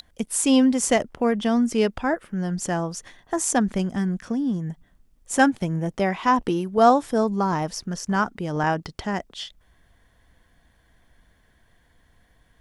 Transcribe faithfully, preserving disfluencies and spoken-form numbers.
It seemed to set poor Jonesy apart from themselves as something unclean, something that their happy, well-filled lives must not be allowed to touch.